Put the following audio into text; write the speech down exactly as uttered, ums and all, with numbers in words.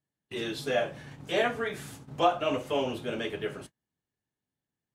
is that every button on the phone is going to make a difference.